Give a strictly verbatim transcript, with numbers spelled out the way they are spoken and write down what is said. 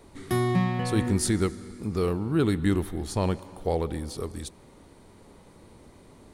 So you can see the, the really beautiful sonic qualities of these